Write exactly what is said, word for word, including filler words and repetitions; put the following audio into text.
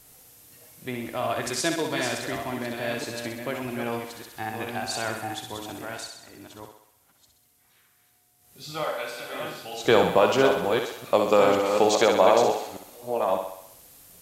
Being, uh, it's a simple band, a three-point band pass. It's being pushed in the middle, and it has styrofoam supports on the rest. This is our estimated full-scale budget of the full-scale model. Hold on.